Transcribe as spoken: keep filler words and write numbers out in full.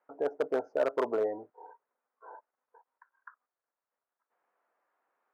la testa a pensare a problemi.